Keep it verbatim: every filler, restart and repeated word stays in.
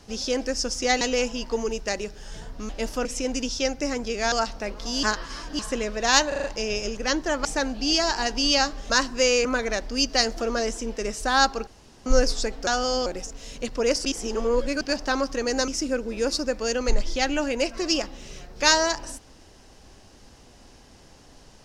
dirigentes sociales y comunitarios. cien dirigentes han llegado hasta aquí a celebrar eh, el gran trabajo día a día, más de forma gratuita, en forma desinteresada, por uno de sus sectores. Es por eso que estamos tremendamente orgullosos de poder homenajearlos en este día. Cada